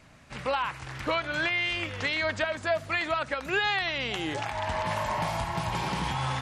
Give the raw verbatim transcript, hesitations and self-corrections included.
Black. Could Lee be your Joseph? Please welcome Lee!